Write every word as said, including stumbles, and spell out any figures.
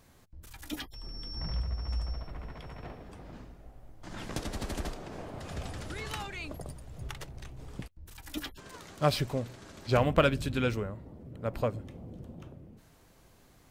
Ah, je suis con. J'ai vraiment pas l'habitude de la jouer, hein. La preuve.